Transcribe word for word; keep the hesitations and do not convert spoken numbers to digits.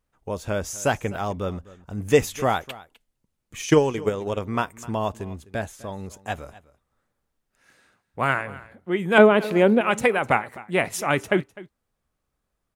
was her second album, and this track surely will one of Max Martin's best songs ever. Wow. We, no, actually, I take that back. Yes, I totally...